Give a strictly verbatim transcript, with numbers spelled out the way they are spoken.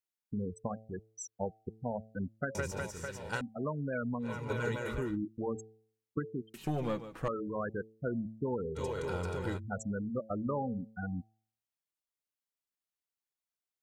cyclists of the past and present. present, present. And along there among um, the merry crew was British former pro rider Tony Doyle, Doyle uh, who has an, a long and